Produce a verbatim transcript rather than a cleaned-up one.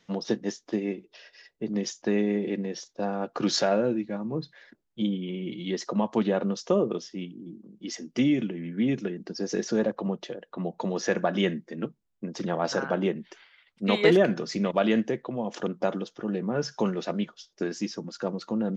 en este, en este, en esta cruzada, digamos, y, y es como apoyarnos todos y, y sentirlo y vivirlo. Y entonces eso era como chévere, como, como ser valiente, ¿no? Me enseñaba a ser Ah, valiente. No sí, es que, peleando, sino valiente como a afrontar los problemas con los amigos. Entonces, sí, somos, quedamos con, am-